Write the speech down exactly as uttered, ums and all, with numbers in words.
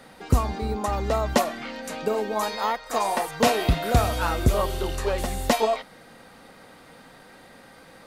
Come be my lover, the one I call boo. Love. I love the way you fuck